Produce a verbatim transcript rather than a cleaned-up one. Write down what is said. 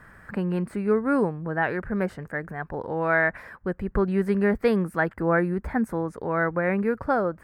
walking into your room without your permission, for example, or with people using your things like your utensils or wearing your clothes.